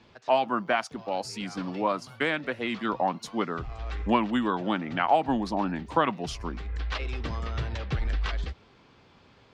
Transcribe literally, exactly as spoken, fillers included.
Auburn basketball season was fan behavior on Twitter when we were winning. Now, Auburn was on an incredible streak.